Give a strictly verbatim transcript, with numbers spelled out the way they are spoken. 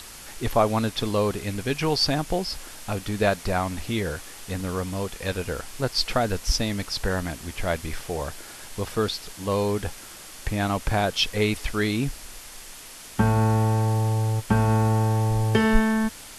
If I wanted to load individual samples, I would do that down here in the remote editor. Let's try that same experiment we tried before. We'll first load piano patch A three.